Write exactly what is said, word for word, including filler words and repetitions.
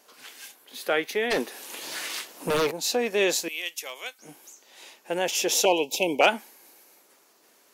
stay tuned. Now you can see there's the edge of it, and that's just solid timber.